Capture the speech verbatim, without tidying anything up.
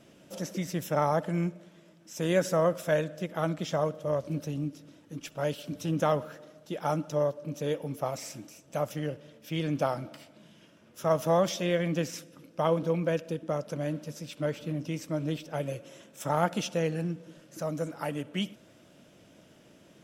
dass diese Fragen sehr sorgfältig angeschaut worden sind. Entsprechend sind auch die Antworten sehr umfassend. Dafür vielen Dank. Frau Vorsteherin des Bau- und Umweltdepartements, ich möchte Ihnen diesmal nicht eine Frage stellen, sondern eine Bitte.